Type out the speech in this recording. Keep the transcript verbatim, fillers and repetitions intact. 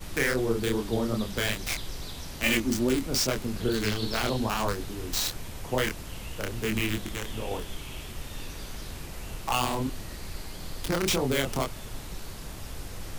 there where they were going on the bench. And it was late in the second period, and it was Adam Lowry who was quite that they needed to get going. Um, Kevin Cheveldayoff talked